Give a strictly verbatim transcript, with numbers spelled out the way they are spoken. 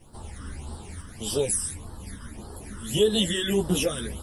Жесть. Еле-еле убежали.